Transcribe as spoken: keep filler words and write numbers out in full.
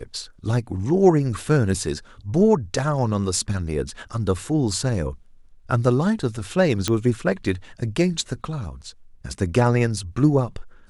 like roaring furnaces, bore down on the Spaniards under full sail, and the light of the flames was reflected against the clouds as the galleons blew up